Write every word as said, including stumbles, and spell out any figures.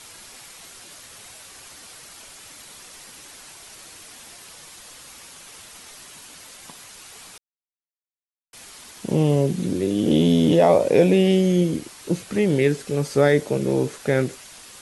Hum, ele, ele, os primeiros que lançou aí quando ficando.